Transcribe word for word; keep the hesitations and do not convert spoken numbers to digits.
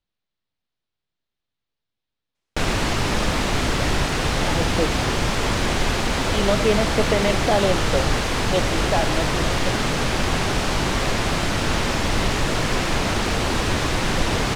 Perfecto. Y no tienes que tener talento de pintar, no tienes que